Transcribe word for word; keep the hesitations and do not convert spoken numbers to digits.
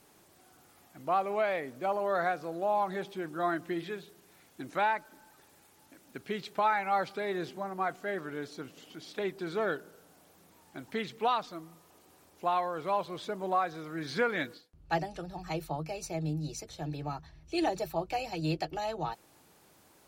And by the way, Delaware has a long history of growing peaches. In fact, the peach pie in our state is one of my favorites. It's a state dessert. And peach blossom flowers also symbolizes resilience. 拜登總統喺火雞赦免儀式上面話：呢兩隻火雞係野特拉華。